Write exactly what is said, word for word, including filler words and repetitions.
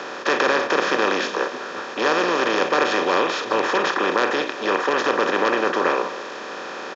té caràcter finalista i ha de nodrir a parts iguals el fons climàtic i el fons de patrimoni natural.